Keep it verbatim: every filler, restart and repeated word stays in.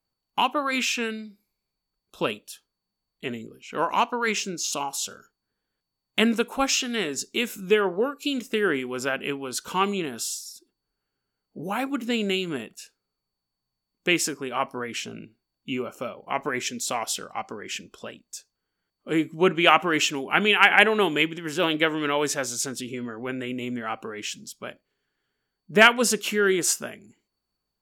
Operation Plate in English, or Operation Saucer. And the question is, if their working theory was that it was communists, why would they name it basically Operation U F O, Operation Saucer, Operation Plate? It would be Operation... I mean, I, I don't know. Maybe the Brazilian government always has a sense of humor when they name their operations, but that was a curious thing.